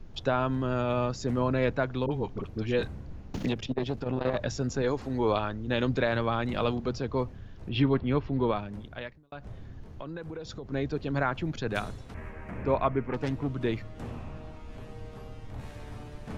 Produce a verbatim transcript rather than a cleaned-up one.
ptám uh, Simeone je tak dlouho, protože mně přijde, že tohle je esence jeho fungování, nejenom trénování, ale vůbec jako životního fungování. A jakmile on nebude schopný to těm hráčům předat, to, aby pro ten klub dej